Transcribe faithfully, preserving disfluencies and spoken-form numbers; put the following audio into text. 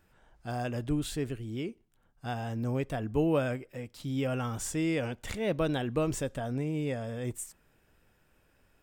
euh, le douze février. Euh, Noé Talbot euh, qui a lancé un très bon album cette année euh,